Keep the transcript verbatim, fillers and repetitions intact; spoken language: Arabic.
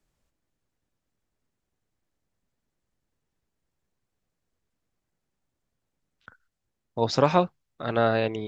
هو بصراحة أنا يعني